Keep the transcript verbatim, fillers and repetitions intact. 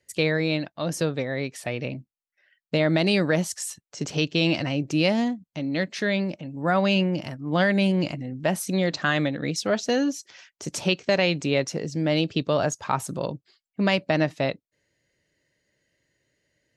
scary and also very exciting. There are many risks to taking an idea and nurturing and growing and learning and investing your time and resources to take that idea to as many people as possible who might benefit